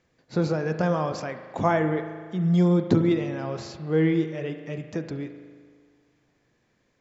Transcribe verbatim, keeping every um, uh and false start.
So it's like that time I was like quite re- new to it and I was very addic- addicted to it.